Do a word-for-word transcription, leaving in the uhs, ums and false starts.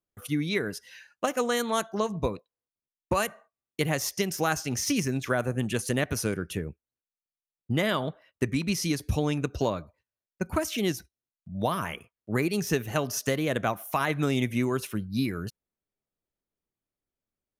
a few years, like a landlocked love boat. But it has stints lasting seasons rather than just an episode or two. Now, the B B C is pulling the plug. The question is, why? Ratings have held steady at about five million viewers for years.